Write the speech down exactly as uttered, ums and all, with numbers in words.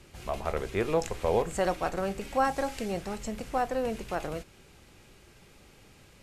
Vamos a repetirlo, por favor. cero cuatro veinticuatro, quinientos ochenta y cuatro y veinticuatro veinticuatro.